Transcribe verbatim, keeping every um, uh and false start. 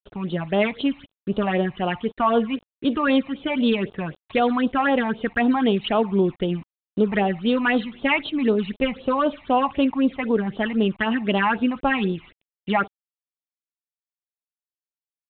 com diabetes, intolerância à lactose e doença celíaca, que é uma intolerância permanente ao glúten. No Brasil, mais de sete milhões de pessoas sofrem com insegurança alimentar grave no país. De